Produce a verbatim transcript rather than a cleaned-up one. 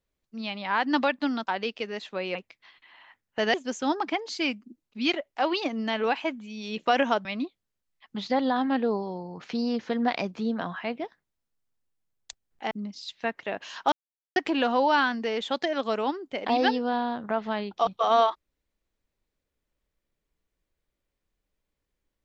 يعني قعدنا برضو ننط عليه كده شوية. فده بس هو ما كانش كبير قوي ان الواحد يفرهد يعني. مش ده اللي عمله في فيلم قديم او حاجة؟ مش فاكرة. اه قصدك اللي هو عند شاطئ الغرام تقريبا. ايوه، برافو اه عليكي. اه